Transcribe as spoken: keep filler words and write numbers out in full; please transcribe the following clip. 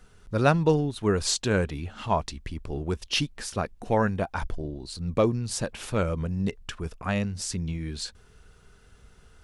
The Lamboles were a sturdy, hearty people, with cheeks like quarrender apples, and bones set firm and knit with iron sinews.